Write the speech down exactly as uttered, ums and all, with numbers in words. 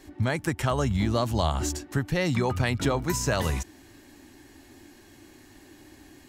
Make the colour you love last. Prepare your paint job with Sally's.